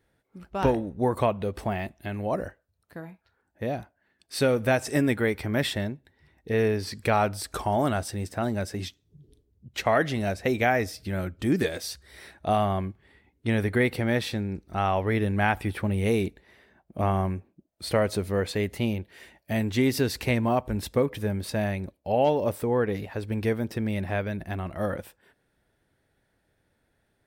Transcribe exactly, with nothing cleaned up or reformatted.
But, but we're called to plant and water. Correct. Yeah. So that's in the Great Commission, is God's calling us and he's telling us, he's charging us, hey guys, you know, do this. Um, you know, the Great Commission, I'll read in Matthew twenty-eight, um, starts at verse eighteen. And Jesus came up and spoke to them, saying, all authority has been given to me in heaven and on earth.